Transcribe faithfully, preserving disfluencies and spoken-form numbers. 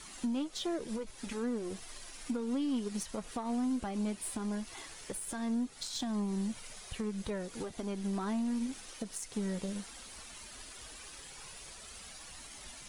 Nature withdrew. The leaves were falling by midsummer. The sun shone through dirt with an admiring obscurity.